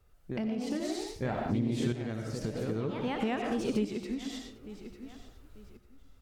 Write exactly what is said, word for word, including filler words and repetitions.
Ja. En die zus? Ja, die zus en het stukje erop. Ja, ja. Die is het huis.